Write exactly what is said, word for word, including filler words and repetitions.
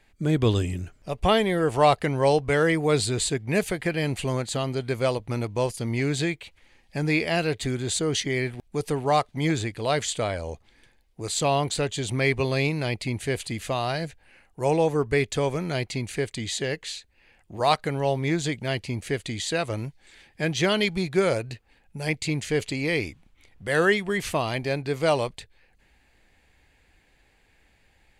Maybelline. A pioneer of rock and roll, Barry was a significant influence on the development of both the music and the attitude associated with the rock music lifestyle, with songs such as Maybelline, nineteen fifty-five, Roll Over Beethoven, nineteen fifty-six, Rock and Roll Music, nineteen fifty-seven, and Johnny B. Goode, nineteen fifty-eight. Barry refined and developed